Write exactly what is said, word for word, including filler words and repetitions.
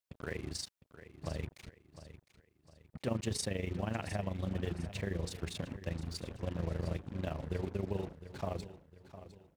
phrase, like, like, don't just say, why not have unlimited materials for certain things, like Glimmer or whatever. Like, no, there there will cause